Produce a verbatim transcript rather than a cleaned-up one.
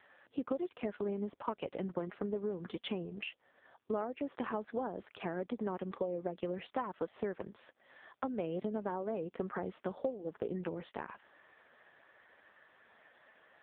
He put it carefully in his pocket and went from the room to change. Large as the house was, Kara did not employ a regular staff of servants. A maid and a valet comprised the whole of the indoor staff.